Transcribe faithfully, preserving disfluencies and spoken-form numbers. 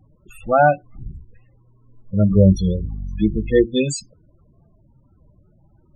flat, and I'm going to duplicate this.